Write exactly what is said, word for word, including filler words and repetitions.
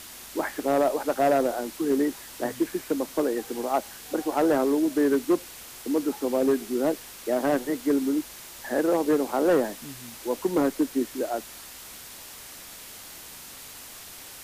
wax shaqaala wax dhaqaalaana aan ku helay laakiin si samafala iyo tabarucaad marka waxaa leeyahay lagu dayro god ummadda Soomaaliyeed guud ahaan gaar ahaan reer Galmudug xeerar been waxaa leeyahay waa ku mahadsantahay sida aad